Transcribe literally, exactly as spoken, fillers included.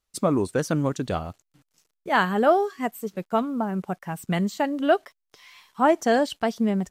Lass mal los, wer ist denn heute da? Ja, hallo, herzlich willkommen beim Podcast Menschenglück. Heute sprechen wir mit